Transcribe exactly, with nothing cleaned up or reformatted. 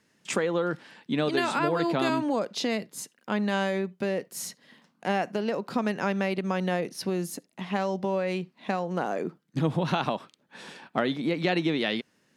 trailer. You know, you there's know, more to come. I will go and watch it. I know, but uh, the little comment I made in my notes was Hellboy, hell no. Wow. All right, you, you got to give it, yeah. You